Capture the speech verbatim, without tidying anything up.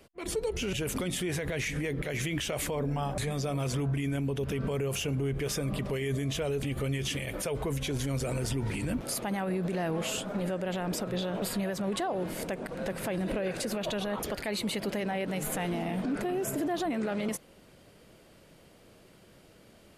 Bardzo dobrze, że w końcu jest jakaś, jakaś większa forma związana z Lublinem, bo do tej pory owszem były piosenki pojedyncze, ale niekoniecznie jak całkowicie związane z Lublinem. Wspaniały jubileusz. Nie wyobrażałam sobie, że po prostu nie wezmę udziału w tak, tak fajnym projekcie, zwłaszcza, że spotkaliśmy się tutaj na jednej scenie. To jest wydarzenie dla mnie.